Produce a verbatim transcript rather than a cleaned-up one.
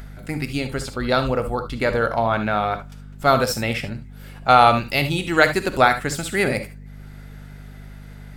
I think that he and Christopher Young would have worked together on uh, Final Destination. Um, and he directed the Black Christmas remake.